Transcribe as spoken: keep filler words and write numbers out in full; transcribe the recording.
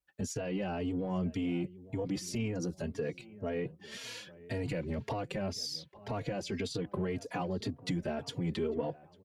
and say, yeah, you want to be, you want to be seen as authentic, right? And again, you know, podcasts, podcasts are just a great outlet to do that when you do it well.